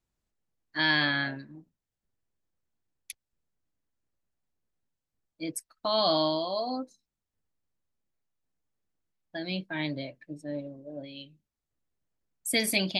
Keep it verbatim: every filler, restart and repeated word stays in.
Um, it's called, let me find it because I really, Citizen Kane.